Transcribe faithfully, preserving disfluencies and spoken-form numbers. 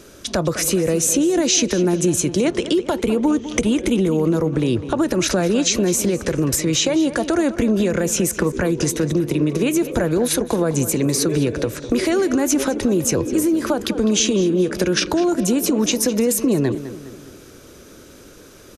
В штабах всей России рассчитан на десять лет и потребует три триллиона рублей. Об этом шла речь на селекторном совещании, которое премьер российского правительства Дмитрий Медведев провел с руководителями субъектов. Михаил Игнатьев отметил, из-за нехватки помещений в некоторых школах дети учатся в две смены.